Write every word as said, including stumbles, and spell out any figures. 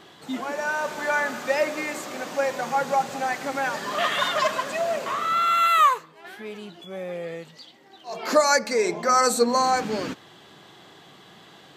What up? We are in Vegas. Gonna play at the Hard Rock tonight. Come out. What are you doing? Ah! Pretty bird. Oh, crikey! Got us a live one.